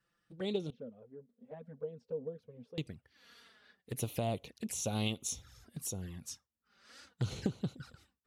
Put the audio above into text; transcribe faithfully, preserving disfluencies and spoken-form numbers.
Your brain doesn't shut off. Your, half your brain still works when you're sleeping. It's a fact. It's science. It's science.